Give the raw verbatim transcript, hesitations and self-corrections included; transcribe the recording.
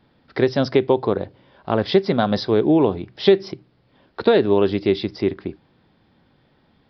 v kresťanskej pokore. Ale všetci máme svoje úlohy. Všetci. Kto je dôležitejší v cirkvi?